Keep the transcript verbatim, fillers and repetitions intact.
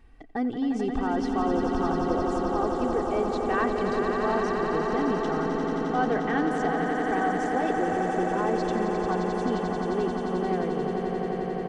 Uneasy pause followed upon this, while Hubert edged back into the closet with his demijohn. Father Anselm frowned slightly as his eyes turned upon the scene with late hilarity.